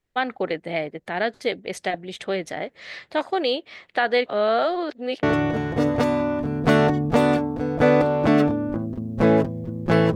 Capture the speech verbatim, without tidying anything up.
প্রমাণ করে দেয় যে তারা যে এস্টাবলিশড হয়ে যায়, তখনই তাদের আহ,